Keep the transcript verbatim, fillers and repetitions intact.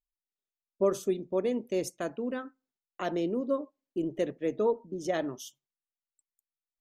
Por su imponente estatura, a menudo interpretó villanos.